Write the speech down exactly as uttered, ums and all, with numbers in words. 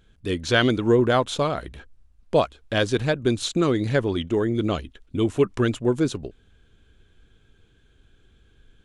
They examined the road outside, but as it had been snowing heavily during the night, no footprints were visible.